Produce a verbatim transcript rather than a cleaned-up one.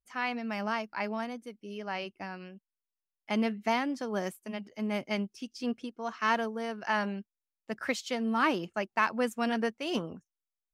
time in my life, I wanted to be like um, an evangelist and, and and teaching people how to live um, the Christian life. Like that was one of the things.